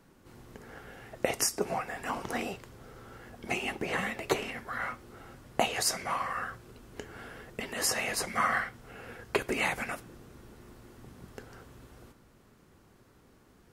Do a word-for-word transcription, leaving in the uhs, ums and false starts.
It's the one and only man behind the camera, A S M R. And this A S M R could be having a